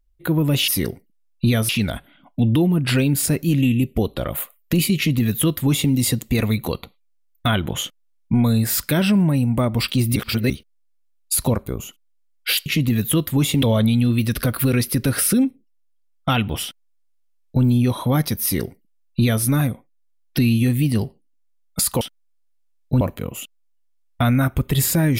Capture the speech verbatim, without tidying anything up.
сил. Язчина. У дома Джеймса и Лили Поттеров. тысяча девятьсот восемьдесят первый год. Альбус. Мы скажем моим бабушке с дедушкой? Скорпиус. тысяча девятьсот восемьдесят. То они не увидят, как вырастет их сын? Альбус. У нее хватит сил. Я знаю. Ты ее видел? Скорпиус. Она потрясающая.